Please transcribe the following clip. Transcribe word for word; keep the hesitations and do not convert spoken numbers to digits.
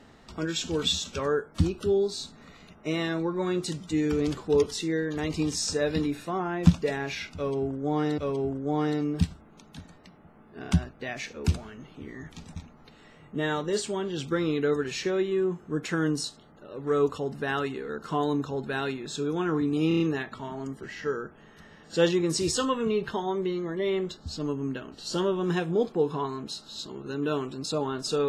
underscore start equals, and we're going to do in quotes here nineteen seventy-five dash oh one oh one uh, dash oh one here. Now this one, just bringing it over to show you, returns a row called value or a column called value. So we want to rename that column for sure. So as you can see, some of them need column being renamed, some of them don't. Some of them have multiple columns, some of them don't, and so on. So